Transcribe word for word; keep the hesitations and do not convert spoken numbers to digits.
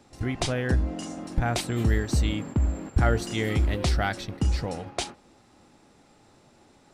three player, pass-through rear seat, power steering, and traction control.